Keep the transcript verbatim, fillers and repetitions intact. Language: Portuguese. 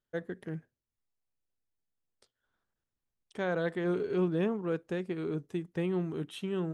Caraca, cara. Caraca, eu, eu lembro até que eu, te- tenho, um- eu tinha um